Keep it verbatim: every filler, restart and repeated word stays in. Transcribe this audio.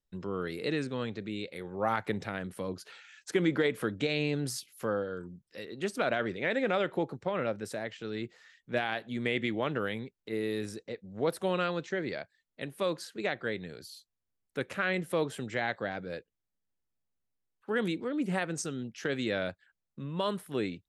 Brewery. It is going to be a rockin' time, folks. It's going to be great for games, for just about everything. I think another cool component of this, actually, that you may be wondering is it, what's going on with trivia. And folks, we got great news. The kind folks from Jackrabbit, we're gonna be we're gonna be having some trivia monthly